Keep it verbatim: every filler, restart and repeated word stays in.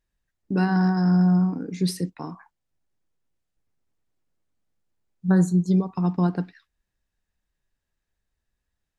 Ben, je sais pas. Vas-y, dis-moi par rapport à ta